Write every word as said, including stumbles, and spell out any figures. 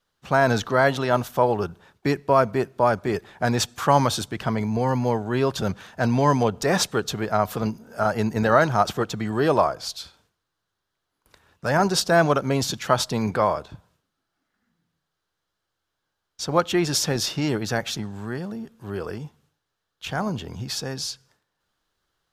plan has gradually unfolded, bit by bit by bit, and this promise is becoming more and more real to them, and more and more desperate to be, uh, for them uh, in, in their own hearts for it to be realized. They understand what it means to trust in God. So what Jesus says here is actually really, really challenging. He says,